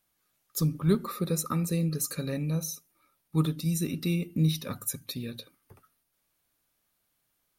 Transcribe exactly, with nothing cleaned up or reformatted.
Zum Glück für das Ansehen des Kalenders wurde diese Idee nicht akzeptiert.